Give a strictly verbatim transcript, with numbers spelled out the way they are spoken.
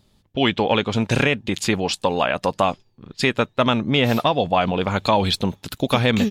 puitu, oliko se nyt Reddit-sivustolla, ja tota, siitä tämän miehen avovaimo oli vähän kauhistunut, että kuka hemmetti